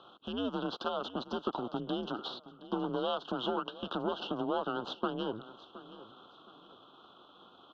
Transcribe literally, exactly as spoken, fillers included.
He knew that his task was difficult and dangerous, but in the last resort, he could rush to the water and spring in.